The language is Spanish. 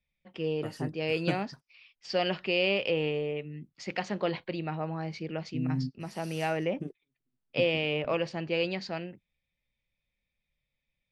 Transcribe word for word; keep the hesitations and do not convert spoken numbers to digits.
que los Así. santiagueños son los que eh, se casan con las primas, vamos a decirlo así, más, Mm. más amigable. Eh, o los santiagueños son